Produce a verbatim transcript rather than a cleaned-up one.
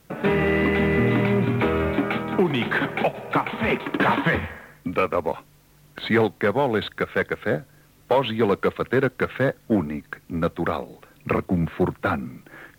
Únic. Oh, cafè, cafè. De debò. Si el que vol és cafè, cafè, posi a la cafetera cafè únic, natural, reconfortant,